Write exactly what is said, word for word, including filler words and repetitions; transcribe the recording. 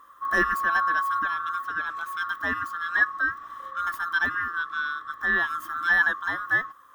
estáis mencionando la salta del ministro que en el paciente estáis mencionando y me faltaría que estaría incendiada en el puente.